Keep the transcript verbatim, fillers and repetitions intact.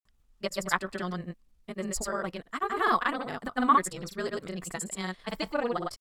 gets just after Joan and then this sort of like, in, I don't know, I don't know. The, the monster game is really, really didn't make sense. And I think what I would love